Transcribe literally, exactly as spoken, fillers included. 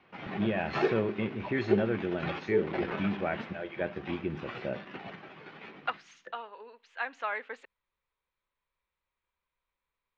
Yeah, so I here's another dilemma too. With beeswax now, you got the vegans upset. Oh, s- oh, oops. I'm sorry for